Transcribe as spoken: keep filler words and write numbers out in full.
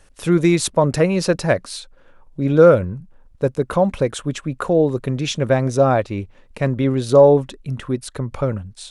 Through these spontaneous attacks, we learn that the complex which we call the condition of anxiety can be resolved into its components.